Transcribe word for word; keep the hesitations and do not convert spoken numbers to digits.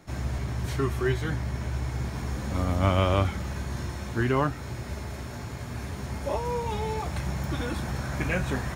True freezer. Uh, three door. Oh, look at this condenser.